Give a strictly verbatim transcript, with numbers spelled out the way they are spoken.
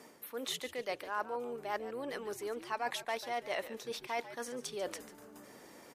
Fundstücke der Grabungen werden nun im Museum Tabakspeicher der Öffentlichkeit präsentiert.